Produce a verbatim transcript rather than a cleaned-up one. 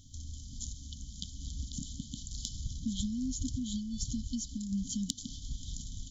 Пожалуйста, пожалуйста, исполните.